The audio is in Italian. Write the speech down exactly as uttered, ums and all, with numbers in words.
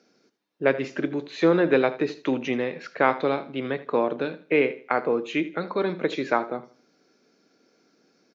La distribuzione della testuggine scatola di McCord è, ad oggi, ancora imprecisata.